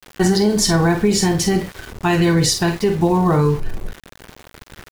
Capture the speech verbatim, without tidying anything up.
Presidents are represented by their respective borough